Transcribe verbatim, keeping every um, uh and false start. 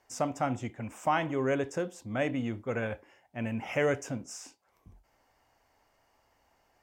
Sometimes you can find your relatives. Maybe you've got a, an inheritance